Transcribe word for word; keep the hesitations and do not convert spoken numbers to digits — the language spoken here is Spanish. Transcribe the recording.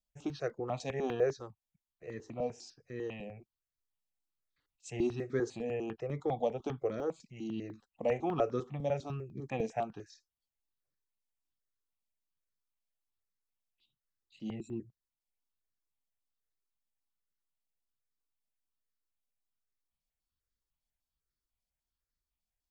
Netflix sacó una serie de eso. Eh, sí, las, eh, sí, sí, pues eh, tiene como cuatro temporadas y por ahí como las dos primeras son interesantes. Sí, sí.